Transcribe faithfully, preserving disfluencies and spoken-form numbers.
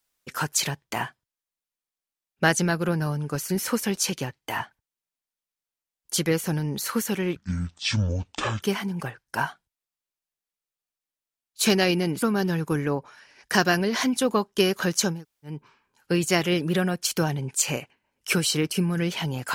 거칠었다. 마지막으로 넣은 것은 소설책이었다. 집에서는 소설을 읽지 못하게 하는 걸까? 최나이는 쏘만 얼굴로 가방을 한쪽 어깨에 걸쳐 메고는 의자를 밀어넣지도 않은 채 교실 뒷문을 향해